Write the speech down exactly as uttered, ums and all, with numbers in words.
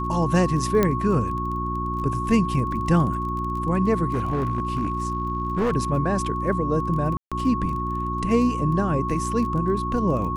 All that is very good, but the thing can't be done, for I never get hold of the keys, nor does my master ever let them out of keeping. Day and night they sleep under his pillow.